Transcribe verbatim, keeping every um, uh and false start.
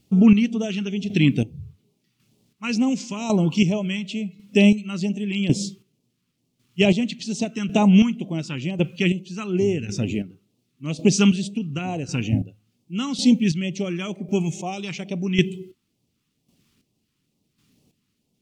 bonito da Agenda vinte trinta, mas não falam o que realmente tem nas entrelinhas. E a gente precisa se atentar muito com essa agenda, porque a gente precisa ler essa agenda. Nós precisamos estudar essa agenda. Não simplesmente olhar o que o povo fala e achar que é bonito.